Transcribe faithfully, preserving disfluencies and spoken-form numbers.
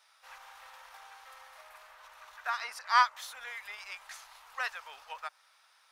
That is absolutely incredible what that